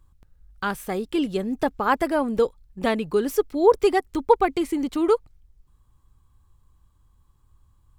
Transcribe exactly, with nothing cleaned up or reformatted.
ఆ సైకిల్ ఎంత పాతగా ఉందో, దాని గొలుసు పూర్తిగా తుప్పు పట్టేసింది చూడు.